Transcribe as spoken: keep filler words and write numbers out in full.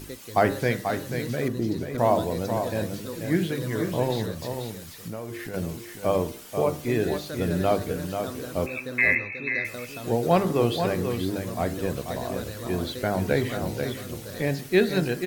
I think I think may be the problem, and, and using your own, own notion of what is the nugget, nugget of, of well, one of those things you identify is foundational, and isn't it?